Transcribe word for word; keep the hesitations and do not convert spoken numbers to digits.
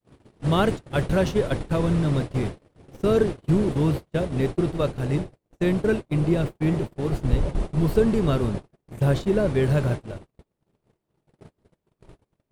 मार्च अठराशे अठ्ठावन्न मध्ये सर ह्यू रोजच्या नेतृत्वाखालील सेंट्रल इंडिया फील्ड फोर्सने मुसंडी मारून झाशीला वेढा घातला.